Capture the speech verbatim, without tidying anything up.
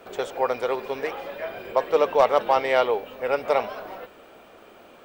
చేసుకోవడం జరుగుతుంది. భక్తులకు అన్నపానీయాలు నిరంతరం